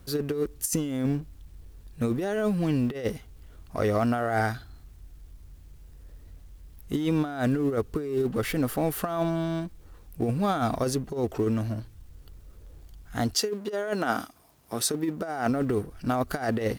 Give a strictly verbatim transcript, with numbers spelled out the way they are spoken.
Zodo team no biara hunde oyonara ima nura pe bohwe no fonfram wo hu a ozibo okro no ho anche biara na osobi ba no do na oka de